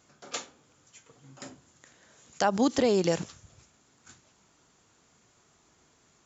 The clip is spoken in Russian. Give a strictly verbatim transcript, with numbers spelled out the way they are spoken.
табу трейлер